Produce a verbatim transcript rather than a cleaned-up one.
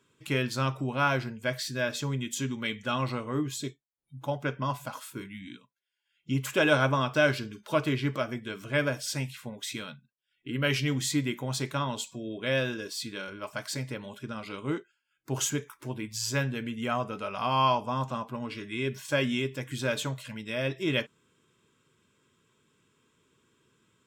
qu'elles encouragent une vaccination inutile ou même dangereuse, c'est complètement farfelu. Il est tout à leur avantage de nous protéger avec de vrais vaccins qui fonctionnent. Et imaginez aussi des conséquences pour elles si le, leur vaccin était montré dangereux, poursuites pour des dizaines de milliards de dollars, vente en plongée libre, faillite, accusations criminelles et la